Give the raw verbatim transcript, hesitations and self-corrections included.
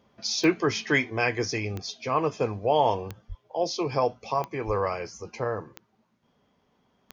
At Super Street Magazine's Jonathan Wong also helped popularize the term.